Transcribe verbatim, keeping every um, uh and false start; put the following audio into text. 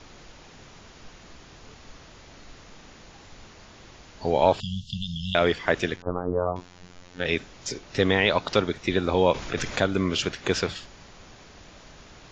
هو اه في قوي في حياتي الاجتماعية، بقيت اجتماعي اكتر بكتير، اللي هو بتتكلم مش بتتكسف.